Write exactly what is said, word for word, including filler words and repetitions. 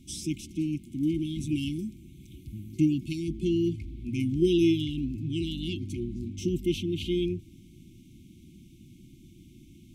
sixty-three miles an hour, dual power pull. They really um, went all out. It's a true fishing machine.